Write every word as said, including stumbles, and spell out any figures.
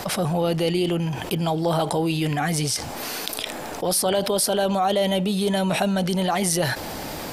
فهو دليل إن الله قوي عزيز. والصلاة والسلام على نبينا محمد العزة